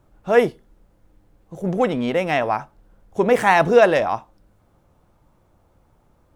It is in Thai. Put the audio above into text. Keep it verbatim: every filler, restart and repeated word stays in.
เฮ้ยคุณพูดอย่างนี้ได้ไงวะคุณไม่แคร์เพื่อนเลยเหรอ